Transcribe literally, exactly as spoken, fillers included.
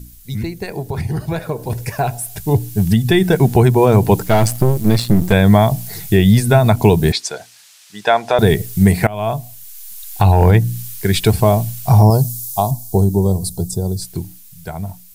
Vítejte u pohybového podcastu. Vítejte u pohybového podcastu. Dnešní téma je jízda na koloběžce. Vítám tady Michala. Ahoj. Krištofa. Ahoj. A pohybového specialistu Dana.